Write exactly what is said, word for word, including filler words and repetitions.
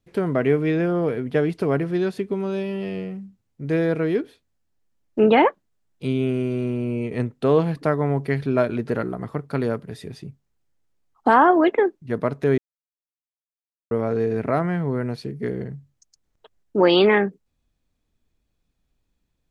visto en varios videos, eh, ya he visto varios videos así como de, de reviews. ¿Ya? Y en todos está como que es la literal, la mejor calidad-precio, sí. Ah, bueno. Y aparte hoy prueba de derrames, bueno, así que Buena.